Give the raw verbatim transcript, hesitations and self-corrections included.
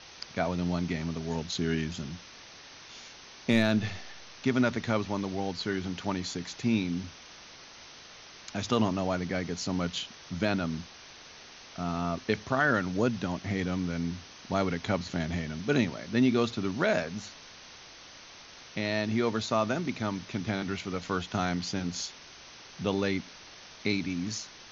got within one game of the World Series. And and given that the Cubs won the World Series in twenty sixteen, I still don't know why the guy gets so much venom. Uh, if Pryor and Wood don't hate him, then why would a Cubs fan hate him? But anyway, then he goes to the Reds, and he oversaw them become contenders for the first time since the late eighties.